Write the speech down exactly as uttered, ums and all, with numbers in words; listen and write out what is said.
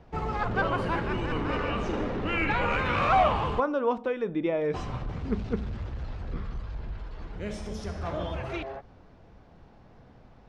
¿Cuándo el boss toilet diría eso? Esto se acabó.